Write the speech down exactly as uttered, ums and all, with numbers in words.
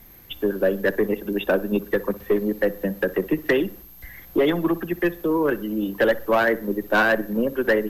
da independência dos Estados Unidos, que aconteceu em mil setecentos e setenta e seis. E aí um grupo de pessoas, de intelectuais, militares, membros da elite